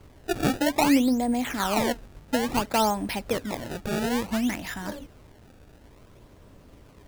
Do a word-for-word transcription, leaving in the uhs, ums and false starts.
ช่วยแจ้งนิดนึงได้ไหมคะว่าผู้ครอบครองแพ็กเกจแบบห้องไหนคะ